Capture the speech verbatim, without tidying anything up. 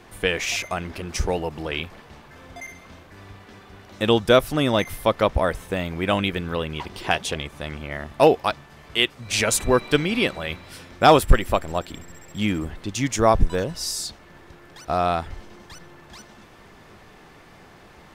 fish uncontrollably. It'll definitely, like, fuck up our thing. We don't even really need to catch anything here. Oh, I, it just worked immediately. That was pretty fucking lucky. You, did you drop this? Uh...